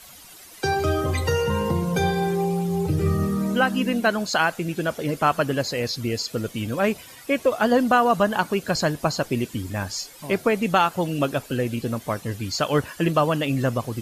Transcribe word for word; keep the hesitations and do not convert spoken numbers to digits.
Lagi rin tanong sa atin dito na ipapadala sa S B S Filipino ay, ito, halimbawa ba na ako'y kasal pa sa Pilipinas? Oh. Eh, pwede ba akong mag-apply dito ng partner visa? Or halimbawa na in love ako dito